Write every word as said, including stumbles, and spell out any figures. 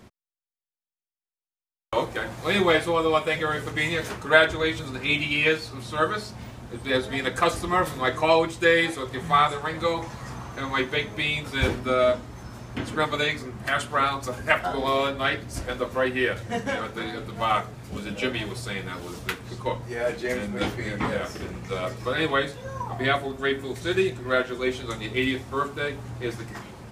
Okay. Well, anyway, so I want to thank everybody for being here. Congratulations on eighty years of service. As being a customer from my college days with your father Ringo, and my baked beans and uh, scrambled eggs and hash browns. I have to go all at night and end up right here you know, at, the, at the bar. Was it Jimmy was saying that was the, the cook? Yeah, James and, McPhee, uh, yes. Yeah, and, uh, but anyways, on behalf of Grapeville City, congratulations on your eightieth birthday. Here's the